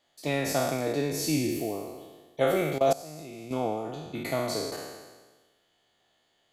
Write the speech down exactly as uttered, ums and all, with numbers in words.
understand something I didn't see before. Every blessing ignored becomes a curse.